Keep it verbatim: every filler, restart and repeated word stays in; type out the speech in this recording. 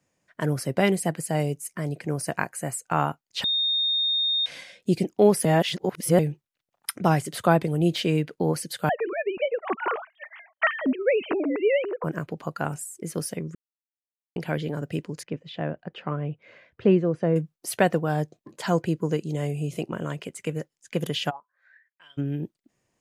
and also bonus episodes. And you can also access our channel. You can also by subscribing on YouTube or subscribing on Apple Podcasts is also really encouraging other people to give the show a try. Please also spread the word. Tell people that you know who you think might like it to give it to give it a shot. Um,